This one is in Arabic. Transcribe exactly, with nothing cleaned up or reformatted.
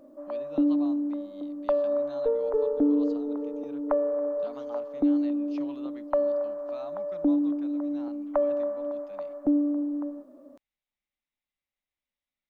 ودي ده طبعا بي... بيخليني يعني بيوفر لي فرص عمل كتيرة، زي ما احنا عارفين يعني الشغل ده بيكون مطلوب. فممكن برضه تكلميني عن هواياتك برضه التانية.